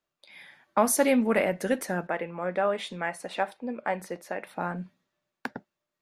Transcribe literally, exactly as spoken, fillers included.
Außerdem wurde er Dritter bei den Moldauischen Meisterschaften im Einzelzeitfahren.